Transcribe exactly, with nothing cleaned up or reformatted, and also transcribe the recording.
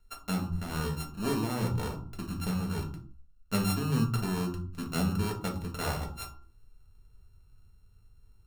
and are more liable to degenerate and will improve the number of the cause.